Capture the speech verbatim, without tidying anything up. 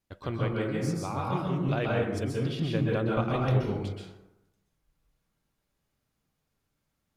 Konvergenz waren und bleiben in sämtlichen Ländern beeindruckend.